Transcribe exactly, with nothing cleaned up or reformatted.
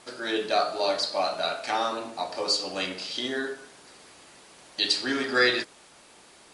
grid dot blogspot dot com. I'll post a link here. It's really great.